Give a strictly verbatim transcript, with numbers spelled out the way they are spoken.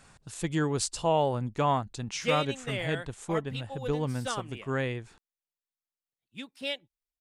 The figure was tall and gaunt and shrouded from head to foot in the habiliments of the grave. You can't